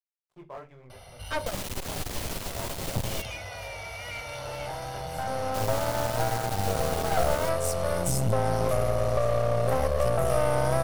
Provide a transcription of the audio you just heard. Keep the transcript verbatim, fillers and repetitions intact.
Keep arguing with myself.